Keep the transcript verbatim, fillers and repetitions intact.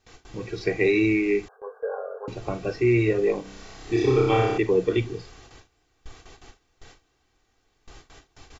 mucho C G I, mucha, mucha fantasía, digamos, disfruto más tipo de películas.